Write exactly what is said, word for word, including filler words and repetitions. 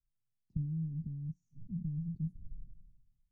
To me, I guess, a positive